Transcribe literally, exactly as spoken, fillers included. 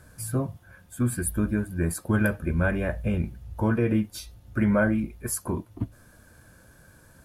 Hizo sus estudios de escuela primaria en Coleridge Primary School.